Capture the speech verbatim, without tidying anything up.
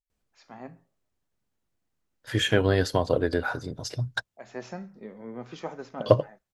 اسمها في شي أغنية اسمها طارق الحزين أصلا. اساسا ما فيش واحده اسمها اه. اسمها